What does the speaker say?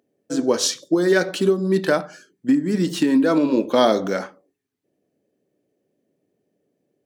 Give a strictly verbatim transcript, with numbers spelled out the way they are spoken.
wa sikweya kilomita bibiri kyenda mu mukaaga.